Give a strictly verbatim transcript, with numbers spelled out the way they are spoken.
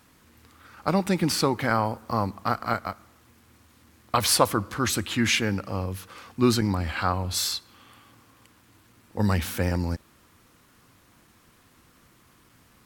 I don't think in SoCal, um, I, I, I've suffered persecution of losing my house or my family.